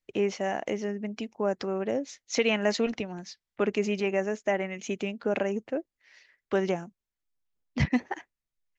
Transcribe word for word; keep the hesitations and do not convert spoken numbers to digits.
esa, esas veinticuatro horas serían las últimas, porque si llegas a estar en el sitio incorrecto, pues ya.